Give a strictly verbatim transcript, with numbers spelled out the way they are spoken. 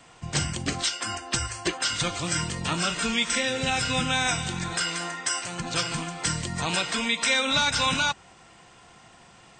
যখন আমার তুমি কেউ লাগো না, যখন আমার তুমি কেউ লাগো না।